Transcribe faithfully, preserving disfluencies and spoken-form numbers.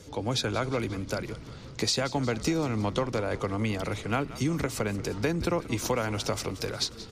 como es el agroalimentario, que se ha convertido en el motor de la economía regional y un referente dentro y fuera de nuestras fronteras.